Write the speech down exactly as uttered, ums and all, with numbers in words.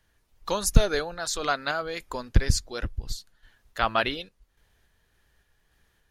Consta de una sola nave con tres cuerpos: camarín,